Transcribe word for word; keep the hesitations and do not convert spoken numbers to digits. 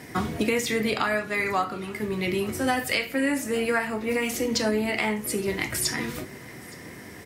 You guys really are a very welcoming community. So that's it for this video. I hope you guys enjoy it and see you next time.